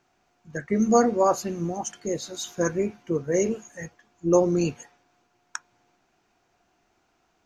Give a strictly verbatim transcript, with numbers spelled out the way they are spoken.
The timber was in most cases ferried to rail at Lowmead.